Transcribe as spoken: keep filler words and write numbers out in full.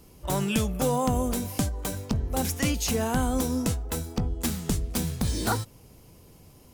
Он любовь повстречал, но